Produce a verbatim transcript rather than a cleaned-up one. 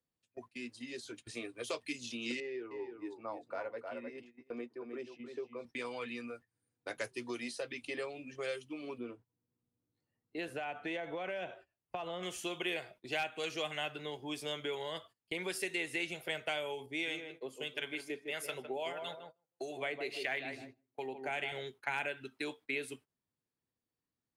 porque disso, tipo assim, não é só porque de dinheiro, isso, não, o cara vai querer, vai querer também ter um prestígio, ser o campeão ali na, na categoria e saber que ele é um dos melhores do mundo, né? Exato, e agora falando sobre já a tua jornada no Who's Number One, quem você deseja enfrentar ao ouvir a sua entrevista, você pensa no Gordon ou vai deixar eles colocarem um cara do teu peso